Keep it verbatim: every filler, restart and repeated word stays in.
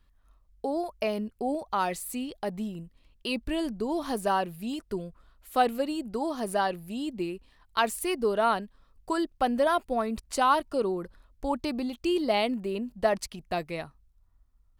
ONORC ਅਧੀਨ ਅਪ੍ਰੈਲ ਦੋ ਹਜ਼ਾਰ ਵੀਹ ਤੋਂ ਫਰਵਰੀ ਦੋ ਹਜ਼ਾਰ ਵੀਹ ਦੇ ਅਰਸੇ ਦੌਰਾਨ ਕੁੱਲ ਪੰਦਰਾਂ ਪੋਇੰਟ ਚਾਰ ਕਰੋੜ ਪੋਰਟੇਬਿਲਟੀ ਲੈਣ ਦੇਣ ਦਰਜ ਕੀਤਾ ਗਿਆ।